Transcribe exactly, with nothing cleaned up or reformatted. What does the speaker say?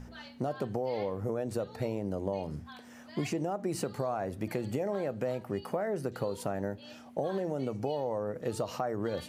not the borrower who ends up paying the loan. We should not be surprised because generally a bank requires the cosigner only when the borrower is a high risk.